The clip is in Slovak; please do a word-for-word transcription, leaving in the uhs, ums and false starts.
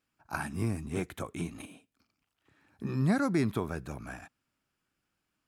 a nie niekto iný. Nerobím to vedome.